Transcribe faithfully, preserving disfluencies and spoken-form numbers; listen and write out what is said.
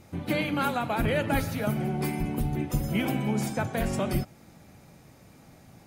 Queima labaredas de amor e um busca-pé solitário.